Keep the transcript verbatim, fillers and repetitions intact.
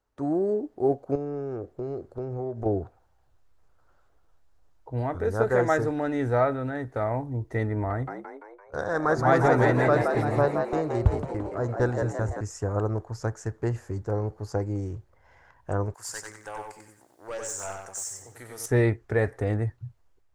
Tu ou com, com, com um robô? Com uma Tá pessoa ligado? que é mais Essa humanizada, né, e tal, entende mais. é mais Mais ou complexo, menos, vai, né? vai entender, porque a inteligência artificial ela não consegue ser perfeita, ela não consegue, ela não consegue dar o que o exato assim. O que você pretende.